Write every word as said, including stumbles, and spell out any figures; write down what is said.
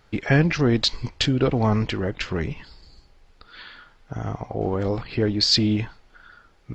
the Android two point one directory. Uh, well, here you see